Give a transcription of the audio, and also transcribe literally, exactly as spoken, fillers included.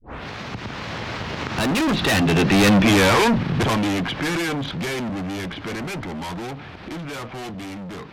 A new standard at the N P L, on the experience gained with the experimental model, is therefore being built.